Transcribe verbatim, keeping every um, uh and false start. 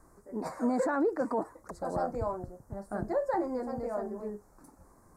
Ne saa ikka ko. Sa santi on se. Santi on se ne ne santi.